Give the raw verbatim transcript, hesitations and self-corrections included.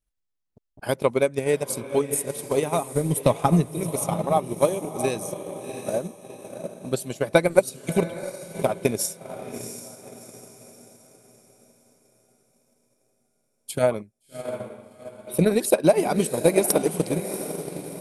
حياة ربنا يا ابني هي نفس البوينتس، نفس اي حاجه حرفيا مستوحاه من التنس، بس على ملعب صغير وازاز. فاهم؟ بس مش محتاجه نفس الايفورت بتاع التنس. فعلا. بس انا نفسي، لا يا عم مش محتاج يسطا الايفورت.